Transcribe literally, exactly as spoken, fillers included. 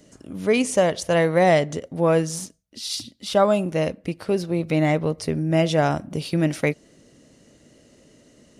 research that I read was sh- showing that because we've been able to measure the human frequency,